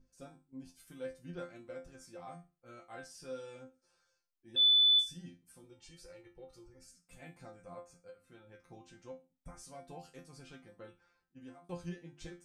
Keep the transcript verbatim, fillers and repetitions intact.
sind nicht vielleicht wieder ein weiteres Jahr, äh, als äh, ja, sie von den Chiefs eingebockt und ist kein Kandidat äh, für einen Head-Coaching-Job. Das war doch etwas erschreckend, weil wir haben doch hier im Chat